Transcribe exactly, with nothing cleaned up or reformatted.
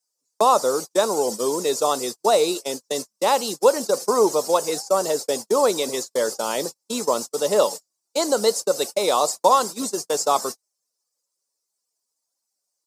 Father, General Moon, is on his way, and since Daddy wouldn't approve of what his son has been doing in his spare time, he runs for the hills. In the midst of the chaos, Bond uses this opportunity